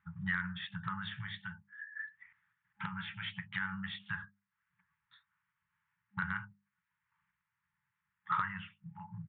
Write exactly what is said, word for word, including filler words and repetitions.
Gelmişti, tanışmıştı. Tanışmıştık, gelmişti. Aha. Hayır, bu,